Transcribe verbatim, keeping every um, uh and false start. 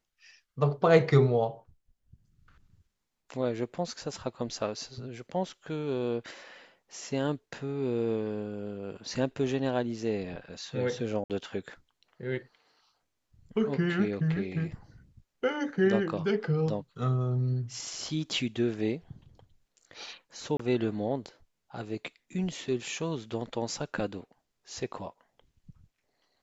Donc, pareil que moi. Ouais, je pense que ça sera comme ça. Ça- Je pense que euh, c'est un peu, euh, c'est un peu généralisé euh, ce, Oui, ce genre de truc. oui. Ok, Ok, ok, ok, ok. Ok, d'accord. d'accord. Donc, Euh, si tu devais sauver le monde avec une seule chose dans ton sac à dos, c'est quoi?